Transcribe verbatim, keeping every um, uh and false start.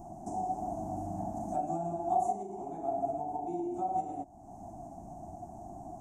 จำนวนออกซิเจนที่ผลไปกับฮีโมโกลบินก็เป็น